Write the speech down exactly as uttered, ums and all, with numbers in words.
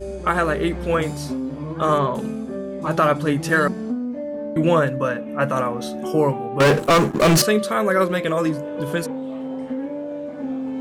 I had like eight points. Um, I thought I played terrible. We won, but I thought I was horrible. But um, at the same time, like I was making all these defensive